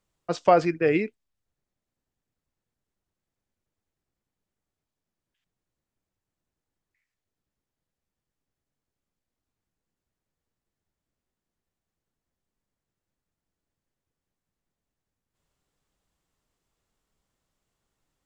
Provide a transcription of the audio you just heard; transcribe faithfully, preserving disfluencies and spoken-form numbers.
más fácil de ir.